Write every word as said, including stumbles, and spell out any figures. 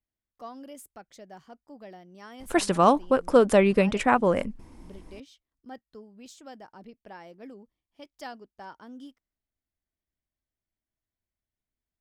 First of all, what clothes are you going to travel in? British ಮತ್ತು ವಿಶ್ವದ ಅಭಿಪ್ರಾಯಗಳು ಹೆಚ್ಚಾಗುತ್ತಾ ಅಂಗೀ